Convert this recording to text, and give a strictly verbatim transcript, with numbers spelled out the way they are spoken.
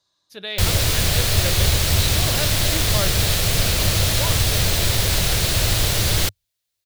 Today, how still have two parts.